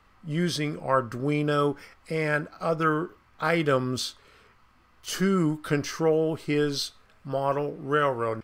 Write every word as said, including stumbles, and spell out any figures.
using Arduino and other items to control his model railroad.